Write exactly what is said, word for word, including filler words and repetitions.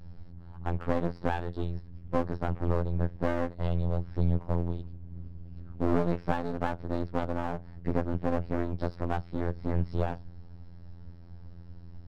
On Creative Strategies, focused on promoting the third annual Senior Core Week. We're really excited about today's webinar because instead of hearing just from us here at C N C S,